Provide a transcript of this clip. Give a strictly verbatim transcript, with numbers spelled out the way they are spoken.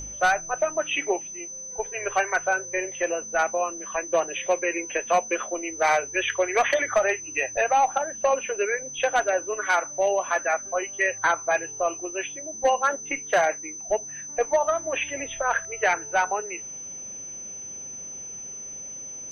بعد مثلا ما چی گفتیم؟ گفتیم میخوایم مثلا بریم کلاس زبان، میخوایم دانشگاه بریم، کتاب بخونیم، ورزش کنیم و خیلی کارهای دیگه. و آخر سال شده ببینیم چقدر از اون حرفا و هدفهایی که اول سال گذاشتیم و واقعا تیک کردیم. خب واقعا مشکل هیچ وقت میگم زمان نیست.